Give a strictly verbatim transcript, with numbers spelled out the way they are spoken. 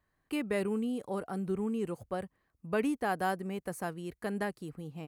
کے بیرونی اور اندرونی رخ پر بڑی تعداد میں تصاویر کندہ کی ہوئی ہیں۔